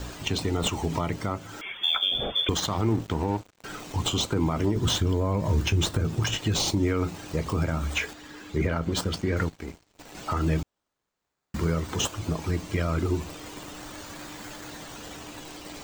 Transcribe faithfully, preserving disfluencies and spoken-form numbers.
Čestýna Suchopárka, dosáhnout toho, o co jste marně usiloval a o čem jste určitě snil jako hráč. Vyhrát mistrovství Evropy a nebo bojovat postup na olympiádu.